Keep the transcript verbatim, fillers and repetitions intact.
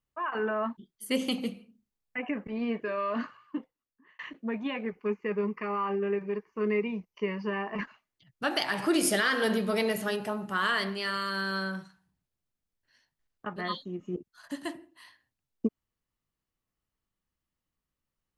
Cavallo? Sì, Hai capito? Ma chi è che possiede un cavallo? Le persone ricche, cioè. vabbè, alcuni ce l'hanno, tipo che ne so, in campagna. No? Vabbè, sì, sì.